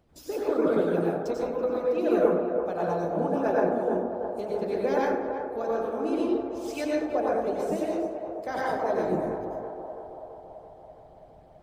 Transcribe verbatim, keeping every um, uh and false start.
Se comprometió para la comuna de Alarcón entregar cuatro mil ciento cuarenta y seis cajas de alimento.